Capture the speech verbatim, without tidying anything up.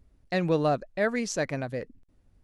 and will love every second of it.